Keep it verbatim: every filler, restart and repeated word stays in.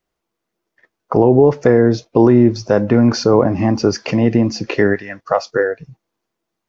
Global Affairs believes that doing so enhances Canadian security and prosperity.